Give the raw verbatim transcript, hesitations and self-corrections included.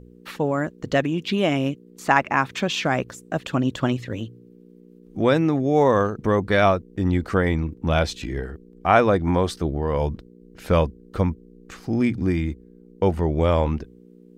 for the W G A SAG-AFTRA strikes of twenty twenty-three. When the war broke out in Ukraine last year, I, like most of the world, felt completely overwhelmed.